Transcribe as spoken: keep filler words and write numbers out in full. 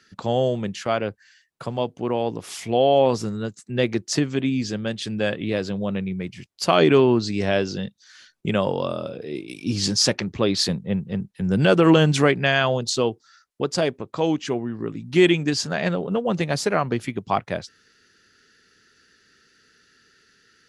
comb and try to come up with all the flaws and the negativities and mention that he hasn't won any major titles. He hasn't, you know, uh, he's in second place in, in, in the Netherlands right now. And so what type of coach are we really getting? This and that. And the one thing I said it on Benfica podcast.